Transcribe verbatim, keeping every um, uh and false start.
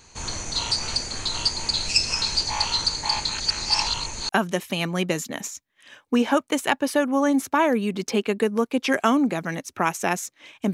of the family business. We hope this episode will inspire you to take a good look at your own governance process and